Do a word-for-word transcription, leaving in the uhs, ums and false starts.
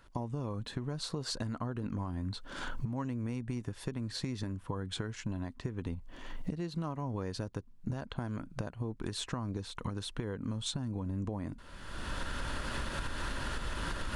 Although, to restless and ardent minds, morning may be the fitting season for exertion and activity, it is not always at the, that time that hope is strongest or the spirit most sanguine and buoyant.